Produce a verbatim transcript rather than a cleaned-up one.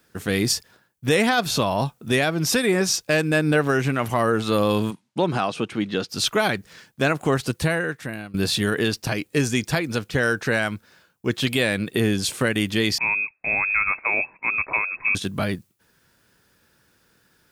face. They have Saw, they have Insidious, and then their version of Horrors of Blumhouse, which we just described. Then, of course, the Terror Tram this year is tit- is the Titans of Terror Tram, which again is Freddy, Jason, by